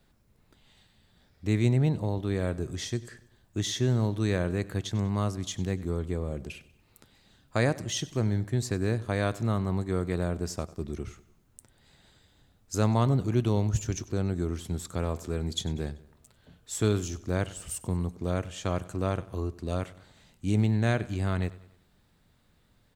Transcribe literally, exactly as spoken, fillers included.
Devinimin olduğu yerde ışık, ışığın olduğu yerde kaçınılmaz biçimde gölge vardır. Hayat ışıkla mümkünse de hayatın anlamı gölgelerde saklı durur. Zamanın ölü doğmuş çocuklarını görürsünüz karaltıların içinde. Sözcükler, suskunluklar, şarkılar, ağıtlar, yeminler, ihanet.